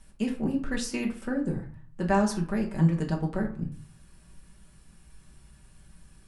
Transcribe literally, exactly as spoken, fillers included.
If we pursued further, the bows would break under the double burden.